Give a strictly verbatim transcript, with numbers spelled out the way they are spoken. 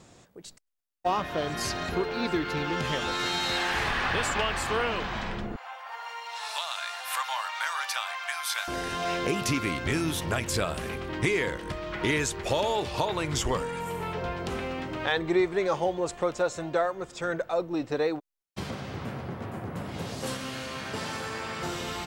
which offense for either team in Hamilton. This one's through. Live from our Maritime News Center, A T V News Nightside. Here is Paul Hollingsworth. And good evening. A homeless protest in Dartmouth turned ugly today.